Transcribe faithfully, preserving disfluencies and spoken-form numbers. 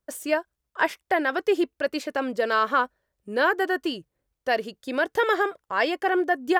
स्य अष्टनवतिः प्रतिशतं जनाः न ददति तर्हि किमर्थम् अहम् आयकरं दद्य?